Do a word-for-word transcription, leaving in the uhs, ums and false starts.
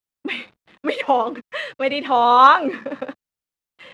ไม่ ไม่ท้อง ไม่ได้ท้อง